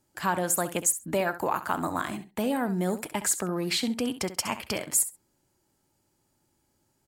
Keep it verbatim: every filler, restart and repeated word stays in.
avocados like it's their guac on the line. They are milk expiration date detectives.